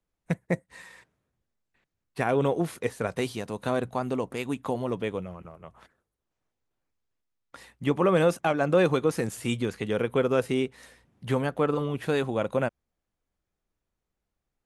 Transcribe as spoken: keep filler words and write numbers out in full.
Ya uno, uff, estrategia, toca ver cuándo lo pego y cómo lo pego. No, no, no. Yo por lo menos hablando de juegos sencillos, que yo recuerdo así, yo me acuerdo mucho de jugar con